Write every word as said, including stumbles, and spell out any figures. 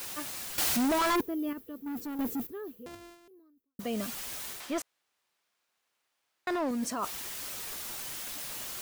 मलाई त ल्यापटपमा चलचित्र हेर्नै मन पर्दैन। यस हुन्छ